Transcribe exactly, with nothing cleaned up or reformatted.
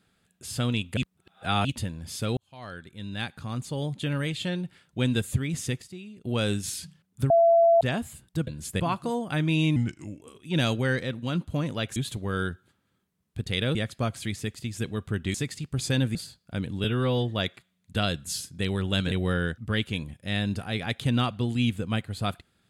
Sony got uh, beaten so hard in that console generation when the three sixty was the death debacle. I mean, you know, where at one point, like, used to were potato, the Xbox three sixties that were produced, sixty percent of these, I mean, literal, like, duds. They were lemon. They were breaking. And I, I cannot believe that Microsoft